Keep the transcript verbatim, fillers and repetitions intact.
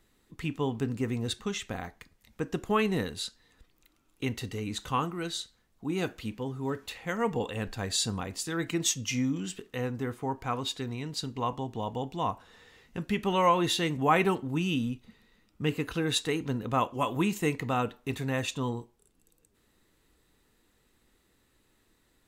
people have been giving us pushback. But the point is, in today's Congress, we have people who are terrible anti-Semites. They're against Jews and therefore Palestinians and blah, blah, blah, blah, blah. And people are always saying, why don't we make a clear statement about what we think about international